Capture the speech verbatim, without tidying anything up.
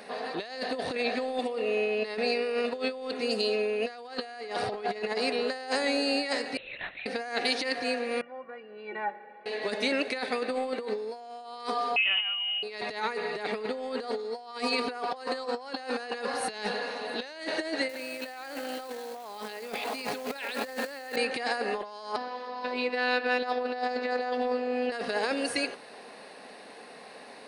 لا تخرجوهن من بيوتهن ولا يخرجن إلا أن يأتين بفاحشة مبينة وتلك حدود الله يتعد حدود الله فقد ظلم نفسه لا تدري لعل الله يحدث بعد ذلك أمرا فإذا بلغن أجلهن فأمسك